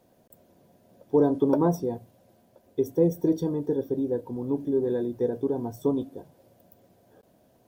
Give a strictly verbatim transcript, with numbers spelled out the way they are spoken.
Por antonomasia, está estrechamente referida como núcleo de la literatura masónica.